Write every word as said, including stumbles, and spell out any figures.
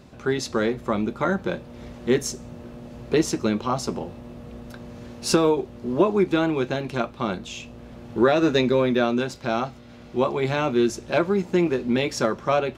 pre-spray from the carpet. It's basically impossible. So what we've done with End Cap Punch, rather than going down this path, what we have is everything that makes our product